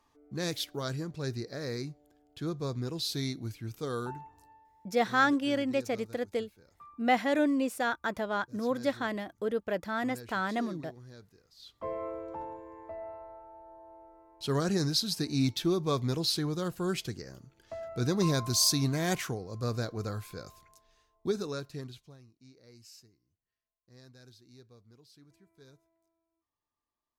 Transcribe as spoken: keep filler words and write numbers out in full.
Next, write him play the A, two above middle C with your third. ജഹാംഗീറിന്റെ ചരിത്രത്തിൽ മെഹറുന്നിസ അഥവാ നൂർജഹാന് ഒരു പ്രധാന സ്ഥാനമുണ്ട്. So right here, this is the E, two above middle C with our first again. But then we have the C natural above that with our fifth. With the left hand is playing E, A, C. And that is the E above middle C with your fifth.